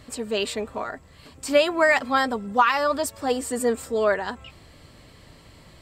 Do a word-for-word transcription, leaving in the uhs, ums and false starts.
Conservation Corps. Today we're at one of the wildest places in Florida.